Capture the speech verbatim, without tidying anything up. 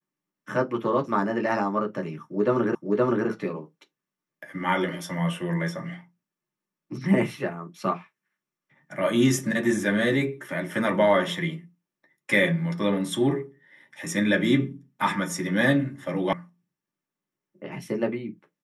خد بطولات مع النادي الاهلي على مر التاريخ، وده من غير وده من غير اختيارات. معلم حسام عاشور الله يسامحه. ماشي يا عم، صح. رئيس نادي الزمالك في ألفين وأربعة وعشرين كان مرتضى منصور، حسين لبيب، احمد سليمان، فاروق. حسين لبيب.